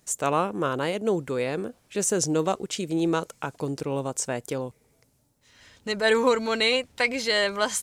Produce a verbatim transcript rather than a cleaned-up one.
Stala má najednou dojem, že se znova učí vnímat a kontrolovat své tělo. Neberu hormony, takže vlastně